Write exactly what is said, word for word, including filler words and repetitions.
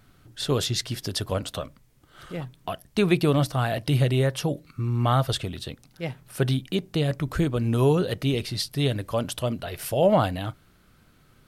så at sige skiftet til grøn strøm. Ja. Og det er jo vigtigt at understrege, at det her det er to meget forskellige ting. Ja. Fordi et, det er, at du køber noget af det eksisterende grøn strøm, der i forvejen er,